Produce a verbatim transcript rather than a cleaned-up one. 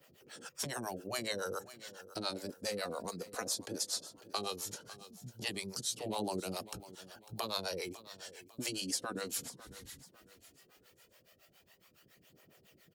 They are aware uh, that they are on the precipice of getting swallowed up by the sort of